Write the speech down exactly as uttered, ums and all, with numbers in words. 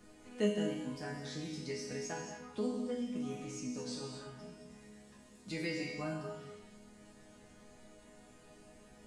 tentando encontrar um jeito de expressar toda a alegria que sinto ao seu lado. De vez em quando,